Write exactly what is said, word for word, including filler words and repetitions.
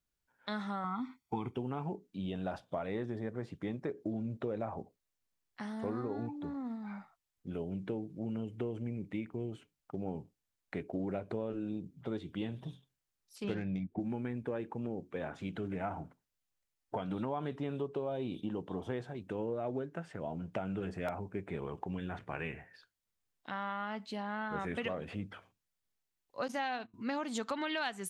Ajá. corto un ajo y en las paredes de ese recipiente unto el ajo. Solo lo unto. Ah. Lo unto unos dos minuticos, como que cubra todo el recipiente, pero en Sí. ningún momento hay como pedacitos de ajo. Cuando uno va metiendo todo ahí y lo procesa y todo da vueltas, se va untando ese ajo que quedó como en las paredes. Ah, Pues ya. es Pero, suavecito. o sea, mejor dicho, ¿cómo lo haces?